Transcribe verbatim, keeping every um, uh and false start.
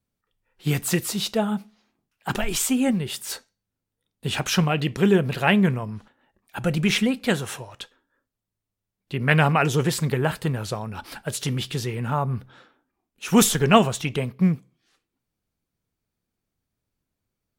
Jetzt sitze ich da, aber ich sehe nichts. Ich habe schon mal die Brille mit reingenommen, aber die beschlägt ja sofort. Die Männer haben alle so wissend gelacht in der Sauna, als die mich gesehen haben. Ich wusste genau, was die denken.